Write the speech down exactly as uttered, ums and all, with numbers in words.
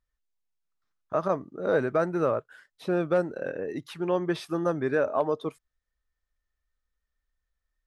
Hakan öyle bende de var. Şimdi ben e, iki bin on beş yılından beri amatör